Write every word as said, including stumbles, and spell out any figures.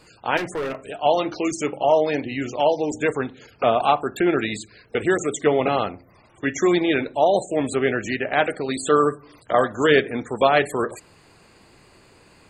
I'm for an all-inclusive, all-in, to use all those different uh, opportunities. But here's what's going on. We truly need in all forms of energy to adequately serve our grid and provide for